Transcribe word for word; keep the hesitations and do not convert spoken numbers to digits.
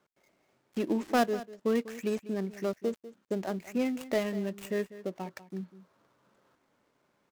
Die Ufer des ruhig fließenden Flusses sind an vielen Stellen mit Schilf bewachsen.